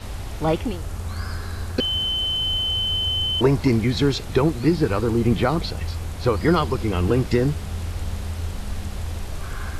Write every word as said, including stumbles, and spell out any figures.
Like me. LinkedIn users don't visit other leading job sites. So if you're not looking on LinkedIn,